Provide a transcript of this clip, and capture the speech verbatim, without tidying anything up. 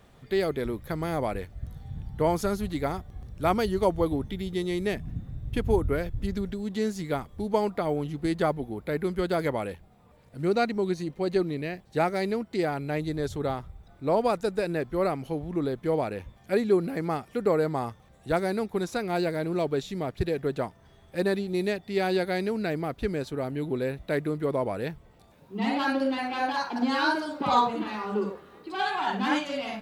တက်ရောက်တယ်လို့ခန့်မှန်းရပါတယ်ဒေါ်အောင်ဆန်းစုကြည်ကလာမယ့်ရွေးကောက်ပွဲကိုတည်တည်ငြိမ်ငြိမ်နဲ့ဖြစ်ဖို့အတွက်ပြည်သူတဦးချင်းစီကပူးပေါင်းတာဝန်ယူပေးကြဖို့ကိုတိုက်တွန်းပြောကြားခဲ့ပါတယ်အမျိုးသားဒီမိုကရေစီအဖွဲ့ချုပ်အနေနဲ့ယာကိုင်နှုန်းတရာနိုင်ခြင်းနဲ့ဆိုတာလောဘတက်တက်နဲ့ပြောတာမဟုတ်ဘူးလို့လည်းပြောပါတယ်အဲ့ဒီလိုနိုင်မှလွှတ်တော်ထဲမှာယာကိုင်နှုန်း၇၅ရာခိုင်နှုန်းလောက်ပဲရှိမှဖြစ်တဲ့အတွက်ကြောင့် N L D အနေနဲ့တရားရာခိုင်နှုန်းနိုင်မှဖြစ်မယ်ဆိုတာမျိုးကိုလည်းတိုက်တွန်းပြောသွားပါတယ်နိုင်ငံသူနိုင်ငံသားအများစုပေါင်းနိုင်အောင်လို့ကျမတို့ကနိုင်နေတယ်